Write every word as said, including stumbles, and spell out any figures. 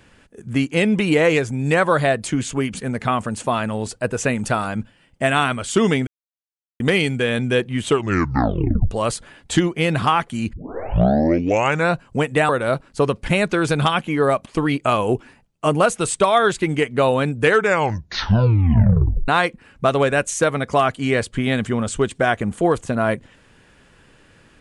The N B A has never had two sweeps in the conference finals at the same time, and I'm assuming you mean then that you certainly have plus two in hockey. Carolina went down Florida, so the Panthers in hockey are up three oh. Unless the Stars can get going, they're down tonight. By the way, that's seven o'clock E S P N if you want to switch back and forth tonight.